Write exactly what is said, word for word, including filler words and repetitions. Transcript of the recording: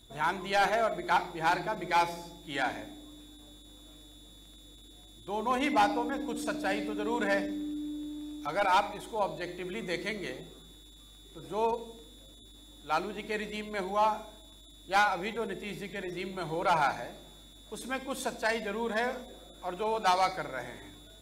ध्यान दिया है और बिहार का विकास किया है। दोनों ही बातों में कुछ सच्चाई तो जरूर है। अगर आप इसको ऑब्जेक्टिवली देखेंगे तो जो लालू जी के रिजीम में हुआ या अभी जो नीतीश जी के रिजीम में हो रहा है उसमें कुछ सच्चाई जरूर है और जो वो दावा कर रहे हैं।